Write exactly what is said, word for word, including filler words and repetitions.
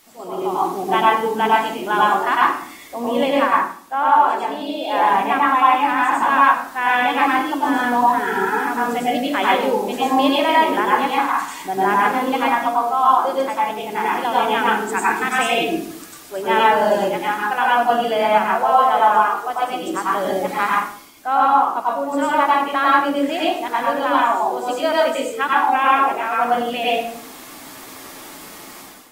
ส่วนหนึ่งของการดูแลจิตของเรานะคะตรงนี้เลยค่ะก็อย่างที่แนะนำไว้นะคะสำหรับใครนะคะที่กำลังมองหาทำเซนต์ขายอยู่เป็นเมตรได้ถึงร้านนี้ค่ะเหมือนร้านนี้นะคะเขาก็เลือกใช้เป็นขนาดที่เราแนะนำสามสิบห้าเซนสวยงามเลยนะคะกำลังพอดีเลยค่ะว่าเราก็จะเป็นชัดเลยนะคะก็ขอบคุณสำหรับการติดตามดูคลิปนะคะเรื่องราวของโปรซิเจอร์สินค้าของเรานะคะวันนี้เป็น